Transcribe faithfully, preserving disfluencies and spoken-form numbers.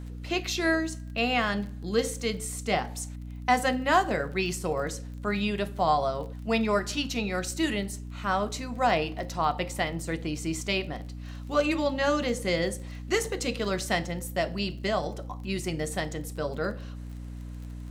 pictures, and listed steps as another resource for you to follow when you're teaching your students how to write a topic sentence or thesis statement. What you will notice is this particular sentence that we built using the sentence builder